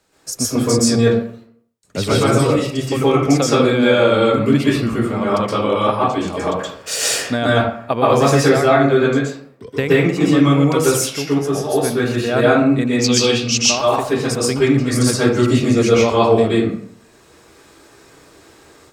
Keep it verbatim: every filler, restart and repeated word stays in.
es funktioniert. Ich also weiß auch nicht, wie ich die volle Punktzahl in der mündlichen Prüfung gehabt habe, aber habe ich gehabt. Naja, naja, aber, aber was ich euch sagen will damit, denkt nicht immer nur, dass stumpfes auswendig Lernen in, in solchen Sprachfächern was bringt, ihr müsst halt wirklich mit dieser Sprache auch leben.